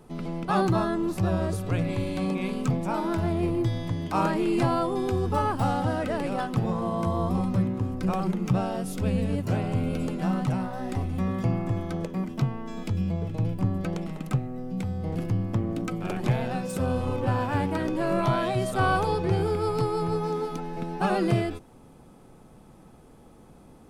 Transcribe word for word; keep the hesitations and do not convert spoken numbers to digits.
Amongst the springing thyme, I overheard a young woman converse with Reynardine. Her hair so black and her eyes so blue, her lips